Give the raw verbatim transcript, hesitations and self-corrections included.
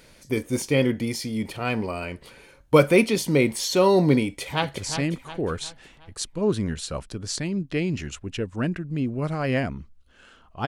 the, the standard D C U timeline. But they just made so many tactics. The same course, exposing yourself to the same dangers which have rendered me what I am. I